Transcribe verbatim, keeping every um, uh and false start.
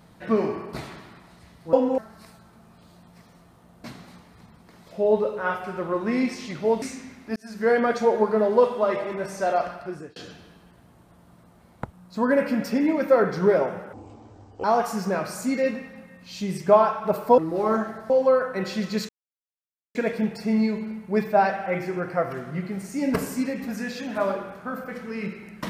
Boom. One more. Hold after the release. She holds. This is very much what we're going to look like in the setup position. So we're going to continue with our drill. Alex is now seated. She's got the foot more fuller, and she's just going to continue with that exit recovery. You can see in the seated position how it perfectly